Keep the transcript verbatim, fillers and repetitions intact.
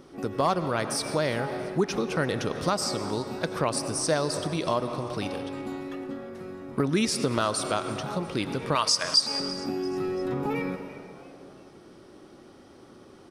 the bottom right square, which will turn into a plus symbol across the cells to be auto-completed. Release the mouse button to complete the process.